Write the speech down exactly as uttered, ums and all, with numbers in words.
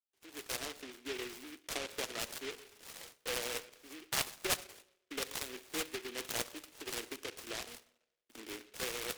plus différente une biologie conservatrice euh, qui accepte le principe de démocratie de souveraineté populaire. Euh,